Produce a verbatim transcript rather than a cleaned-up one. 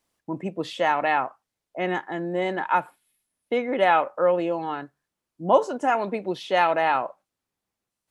when people shout out. And, and then I figured out early on, most of the time when people shout out,